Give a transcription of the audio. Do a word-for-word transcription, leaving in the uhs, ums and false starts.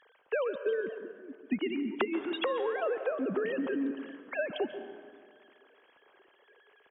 Beginning days of sorrow, I found the Brandon.